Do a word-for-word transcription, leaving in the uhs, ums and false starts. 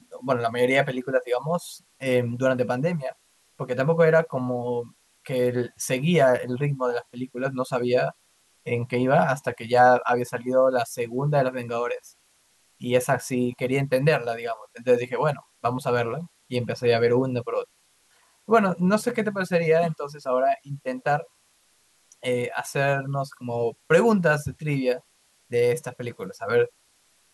bueno, la mayoría de películas, digamos, eh, durante pandemia, porque tampoco era como que él seguía el ritmo de las películas, no sabía en qué iba hasta que ya había salido la segunda de los Vengadores. Y esa sí quería entenderla, digamos. Entonces dije, bueno, vamos a verla. Y empecé a ver una por otra. Bueno, no sé qué te parecería entonces ahora intentar eh, hacernos como preguntas de trivia de estas películas. A ver